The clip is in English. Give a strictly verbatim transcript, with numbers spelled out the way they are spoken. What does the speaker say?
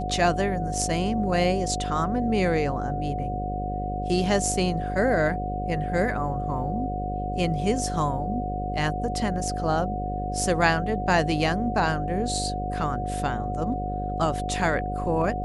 each other in the same way as Tom and Muriel are meeting. He has seen her in her own home, in his home, at the tennis club, surrounded by the young bounders, confound them, of Turret Court,